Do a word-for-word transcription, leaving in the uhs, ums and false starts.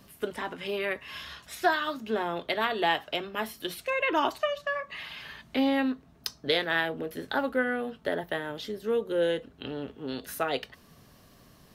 some type of hair. So I was blown, and I left, and my sister skirted off, skirt, skirt. And then I went to this other girl that I found. She was real good. Mm-hmm. Psych.